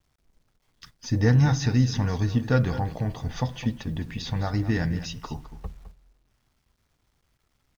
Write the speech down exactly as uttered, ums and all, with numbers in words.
Ces dernières séries sont le résultat de rencontres fortuites depuis son arrivée à Mexico.